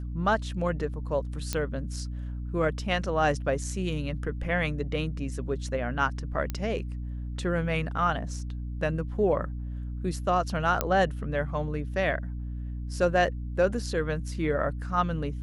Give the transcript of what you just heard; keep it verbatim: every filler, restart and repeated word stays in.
much more difficult for servants who are tantalized by seeing and preparing the dainties of which they are not to partake, to remain honest, than the poor, whose thoughts are not led from their homely fare, so that, though the servants here are commonly